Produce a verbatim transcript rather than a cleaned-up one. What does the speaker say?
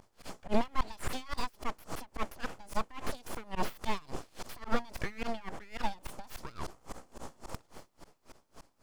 Remember, the scale is to, to protect the zipper teeth from your skin. So when it's on your body, it's this way.